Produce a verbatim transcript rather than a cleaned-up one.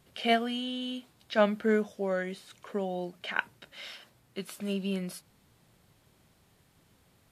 Kelly Jumper Horse Curl Cap. It's navy and